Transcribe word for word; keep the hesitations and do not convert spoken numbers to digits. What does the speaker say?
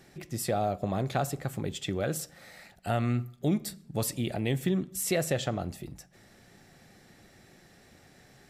Das ist ja ein Romanklassiker vom H G Wells. Ähm, und was ich an dem Film sehr, sehr charmant finde.